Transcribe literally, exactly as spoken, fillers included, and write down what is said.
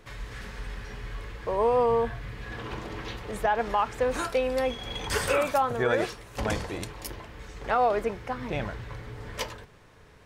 Oh. Is that a Moxos staying like egg on the roof? I feel like it might be. No, it's a guy. Damn it.